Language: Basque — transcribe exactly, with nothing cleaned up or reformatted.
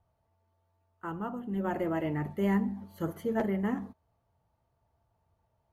Hamabost neba-arrebaren artean, zortzigarrena